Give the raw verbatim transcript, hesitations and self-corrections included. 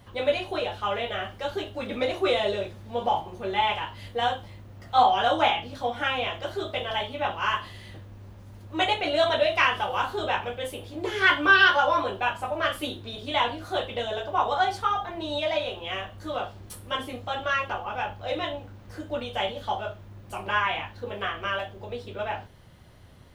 ยังไม่ได้คุยกับเขาเลยนะก็คือกูยังไม่ได้คุยอะไรเลยมาบอกมึงคนแรกอะแล้วอ๋อแล้วแหวนที่เขาให้อ่ะก็คือเป็นอะไรที่แบบว่าไม่ได้เป็นเรื่องมาด้วยกันแต่ว่าคือแบบมันเป็นสิ่งที่นานมากแล้วว่าเหมือนแบบสักประมาณสี่ปีที่แล้วที่เคยไปเดินแล้วก็บอกว่าเอ้ยชอบอันนี้อะไรอย่างเงี้ยคือแบบมันซิมเปิลมากแต่ว่าแบบเอ้ยมันคือกูดีใจที่เขาแบบจำได้อ่ะคือมันนานมากแล้วกูก็ไม่คิดว่าแบบ